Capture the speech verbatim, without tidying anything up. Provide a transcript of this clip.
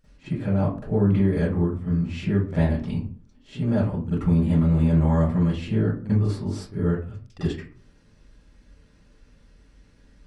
She cut out poor dear Edward from sheer vanity. She meddled between him and Leonora from a sheer imbecile spirit of distrust.